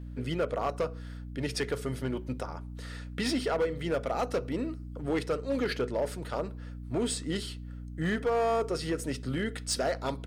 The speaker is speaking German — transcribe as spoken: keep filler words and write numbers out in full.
Wiener Prater bin ich circa fünf Minuten da. Bis ich aber im Wiener Prater bin, wo ich dann ungestört laufen kann, muss ich über, dass ich jetzt nicht lüge, zwei Ampeln